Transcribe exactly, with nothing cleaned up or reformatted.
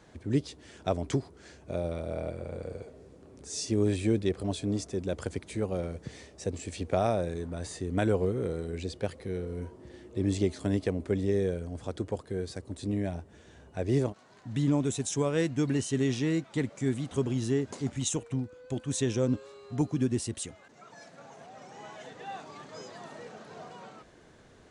Public, avant tout. Euh, si aux yeux des préventionnistes et de la préfecture, euh, ça ne suffit pas, eh ben, c'est malheureux. Euh, J'espère que les musiques électroniques à Montpellier, euh, on fera tout pour que ça continue à, à vivre. Bilan de cette soirée, deux blessés légers, quelques vitres brisées et puis surtout, pour tous ces jeunes, beaucoup de déceptions.